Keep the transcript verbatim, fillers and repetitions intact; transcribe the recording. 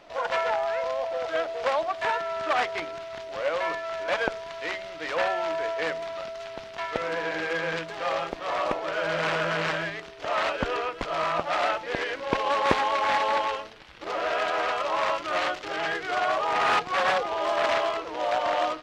Well, what's that striking? Well, let us sing the old hymn. Bring us away, that is the happy morn, where on the Savior of the world was